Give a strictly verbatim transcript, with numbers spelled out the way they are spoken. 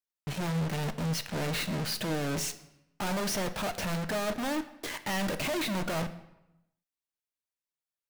younger inspirational stories. I'm also a part-time gardener and occasional gardener.